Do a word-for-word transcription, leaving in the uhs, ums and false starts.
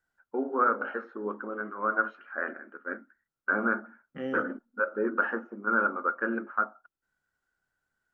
هو باحس هو كمان إن هو نفس الحالة أنت فاهم؟ أنا إمم. ب بقيت باحس إن أنا لمّا باكلّم حد